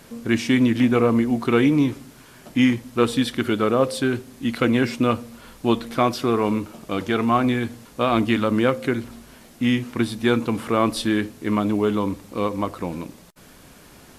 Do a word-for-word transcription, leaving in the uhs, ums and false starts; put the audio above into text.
решений лидерами Украины и Российской Федерации, и, конечно, вот канцлером Германии Ангела Меркель и президентом Франции Эммануэлем Макроном.